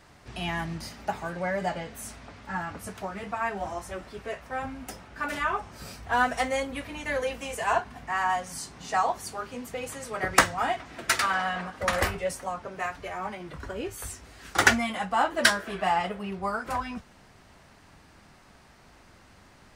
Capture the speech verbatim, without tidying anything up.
and the hardware that it's um, supported by will also keep it from coming out. Um, and then you can either leave these up as shelves, working spaces, whatever you want, um, or you just lock them back down into place. And then above the Murphy bed, we were going